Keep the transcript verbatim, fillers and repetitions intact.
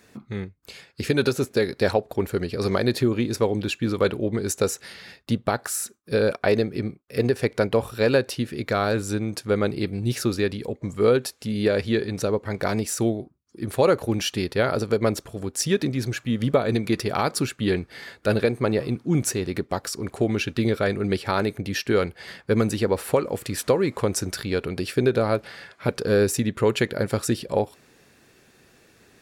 Hm. Ich finde, das ist der, der Hauptgrund für mich. Also meine Theorie ist, warum das Spiel so weit oben ist, dass die Bugs äh, einem im Endeffekt dann doch relativ egal sind, wenn man eben nicht so sehr die Open World, die ja hier in Cyberpunk gar nicht so im Vordergrund steht, ja, also wenn man es provoziert in diesem Spiel, wie bei einem G T A zu spielen, dann rennt man ja in unzählige Bugs und komische Dinge rein und Mechaniken, die stören. Wenn man sich aber voll auf die Story konzentriert, und ich finde, da hat, hat äh, C D Projekt einfach sich auch